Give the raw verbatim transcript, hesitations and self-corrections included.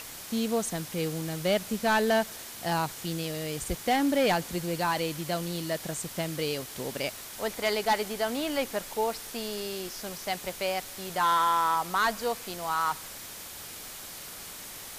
sempre un vertical a fine settembre e altre due gare di downhill tra settembre e ottobre. Oltre alle gare di downhill i percorsi sono sempre aperti da maggio fino a